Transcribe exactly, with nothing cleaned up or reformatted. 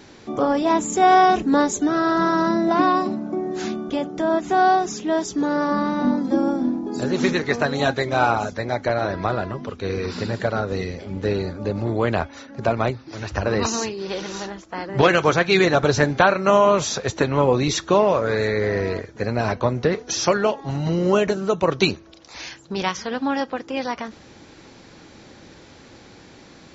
Voy a ser más mala que todos los malos. Es difícil que esta niña tenga tenga cara de mala, ¿no? Porque tiene cara de, de, de muy buena. ¿Qué tal, Mai? Buenas tardes. Muy bien, buenas tardes. Bueno, pues aquí viene a presentarnos este nuevo disco eh, de Nena Conte, Solo muerdo por ti. Mira, Solo muerdo por ti es la canción